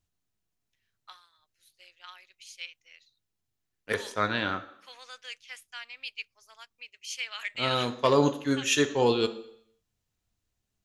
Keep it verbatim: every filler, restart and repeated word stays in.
Aa, buz devri ayrı bir şeydir. Bu Efsane ya. kovaladığı kestane miydi, kozalak mıydı bir şey vardı ya. Ha, palamut gibi bir şey kovalıyor.